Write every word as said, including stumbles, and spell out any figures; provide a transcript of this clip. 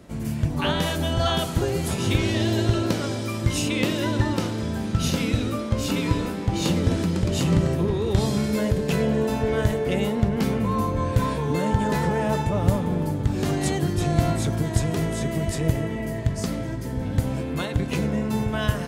I'm in love with you, you, you, you, you, you. May the dream might end when you grab on to pretend, to pretend, to pretend. My beginning, my